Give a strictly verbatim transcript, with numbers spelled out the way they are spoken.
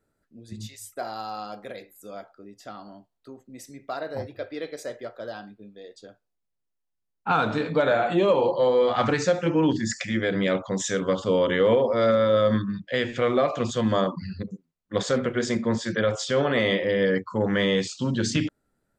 musicista grezzo, ecco, diciamo. Tu mi, mi pare da- di capire che sei più accademico invece. Ah, te- guarda, io ho- avrei sempre voluto iscrivermi al conservatorio ehm, e fra l'altro, insomma, l'ho sempre preso in considerazione eh, come studio, sì,